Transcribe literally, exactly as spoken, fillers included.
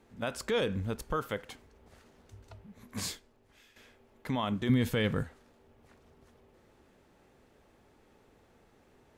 That's good. That's perfect. Come on, do me a favor.